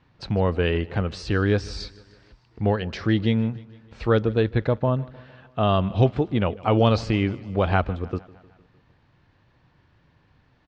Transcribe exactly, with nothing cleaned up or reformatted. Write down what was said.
It's more of a kind of serious, more intriguing thread that they pick up on. Um, hopefully, you know, I want to see what happens with the